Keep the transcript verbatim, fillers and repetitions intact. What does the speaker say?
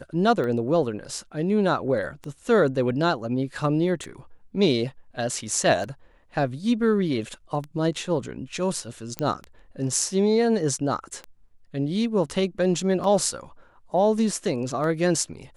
another in the wilderness, I knew not where, the third they would not let me come near to. Me, as he said, have ye bereaved of my children? Joseph is not, and Simeon is not, and ye will take Benjamin also. All these things are against me,